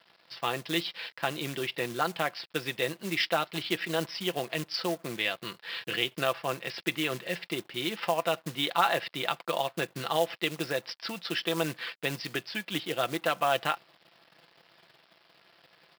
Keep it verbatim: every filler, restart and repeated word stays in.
Feindlich kann ihm durch den Landtagspräsidenten die staatliche Finanzierung entzogen werden. Redner von S P D und F D P forderten die AfD-Abgeordneten auf, dem Gesetz zuzustimmen, wenn sie bezüglich ihrer Mitarbeiter